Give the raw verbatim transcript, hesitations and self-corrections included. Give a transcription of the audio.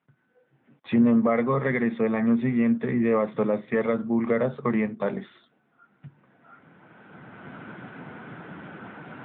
Sin embargo, regresó el año siguiente y devastó las tierras búlgaras orientales.